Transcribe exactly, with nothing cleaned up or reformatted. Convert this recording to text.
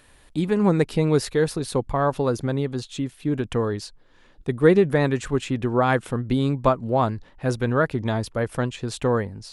Even when the king was scarcely so powerful as many of his chief feudatories, the great advantage which he derived from being but one has been recognized by French historians.